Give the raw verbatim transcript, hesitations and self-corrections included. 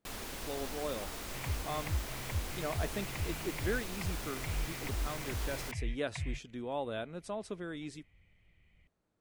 flow of oil. Um, you know, I think it, it's very easy for people to pound their chest and say, yes, we should do all that. And it's also very easy